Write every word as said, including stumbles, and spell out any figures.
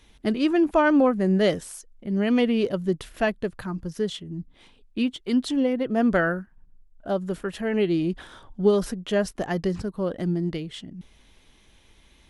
And even far more than this, in remedy of the defective composition, each interrelated member of the fraternity will suggest the identical emendation.